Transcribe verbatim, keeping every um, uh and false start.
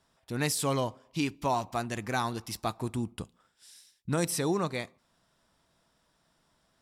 Cioè non è solo hip hop, underground e ti spacco tutto. Noiz è uno che